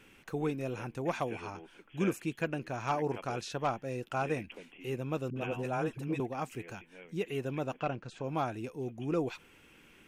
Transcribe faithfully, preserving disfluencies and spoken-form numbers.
ka weyn ee lahantay waxa uu ahaa gulufkii ka dhanka ahaa ururka al-shabaab ee ay qaadeen ciidamada nabad ilaalinta midowda Afrika iyo ciidamada qaranka Soomaaliya oo guulo wax